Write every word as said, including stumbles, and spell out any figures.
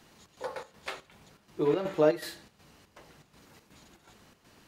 We will then place